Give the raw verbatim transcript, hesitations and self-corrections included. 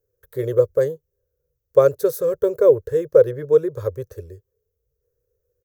କିଣିବା ପାଇଁ ପାଞ୍ଚଶହ ଟଙ୍କା ଉଠାଇ ପାରିବି ବୋଲି ଭାବିଥିଲି।